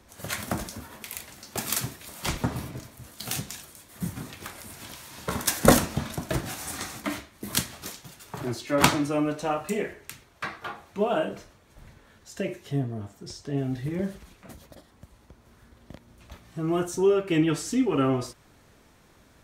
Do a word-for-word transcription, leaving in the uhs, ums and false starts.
Instructions on the top here. But let's take the camera off the stand here. And let's look, and you'll see what I was